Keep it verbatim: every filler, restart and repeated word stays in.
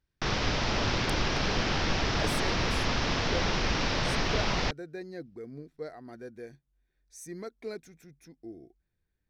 Si ƒe amadede nye gbemu ƒe amadede si meklẽ tututu o.